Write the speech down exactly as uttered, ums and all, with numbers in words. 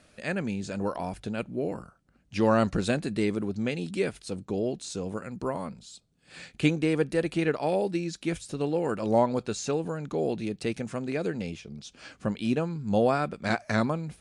enemies and were often at war. Joram presented David with many gifts of gold, silver, and bronze. King David dedicated all these gifts to the Lord, along with the silver and gold he had taken from the other nations, from Edom, Moab, Ammon,